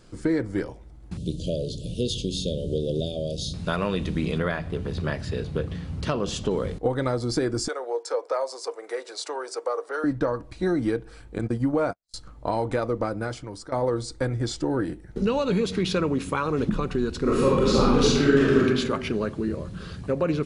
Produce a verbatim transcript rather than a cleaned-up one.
Fayetteville. Because a history center will allow us not only to be interactive, as Max says, but tell a story. Organizers say the center will tell thousands of engaging stories about a very dark period in the U S, all gathered by national scholars and historians. No other history center we found in the country that's going to focus on this period of Reconstruction like we are. Nobody's